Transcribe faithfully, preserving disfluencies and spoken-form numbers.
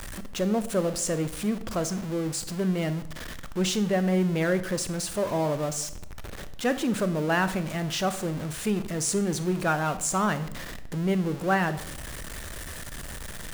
General Phillips said a few pleasant words to the men, wishing them a Merry Christmas for all of us. Judging from the laughing and shuffling of feet as soon as we got outside, the men were glad